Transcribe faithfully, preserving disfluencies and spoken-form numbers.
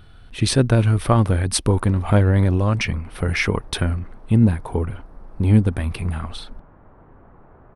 She said that her father had spoken of hiring a lodging for a short term in that quarter, near the banking house.